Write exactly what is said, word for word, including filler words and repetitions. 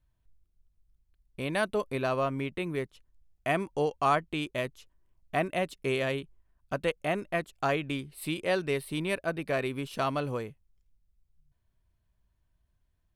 ਇਨ੍ਹਾਂ ਤੋਂ ਇਲਾਵਾ ਮੀਟਿੰਗ ਵਿੱਚ M O R T H, N H A ਆਈ ਅਤੇ N H I D C L ਦੇ ਸੀਨੀਅਰ ਅਧਿਕਾਰੀ ਵੀ ਸ਼ਾਮਲ ਹੋਏ।